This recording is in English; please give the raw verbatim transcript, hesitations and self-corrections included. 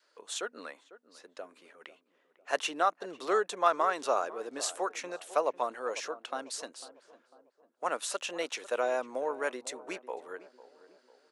"Oh, certainly," said Don Quixote. "Had she not been blurred to my mind's eye by the misfortune that fell upon her a short time since, one of such a nature that I am more ready to weep over it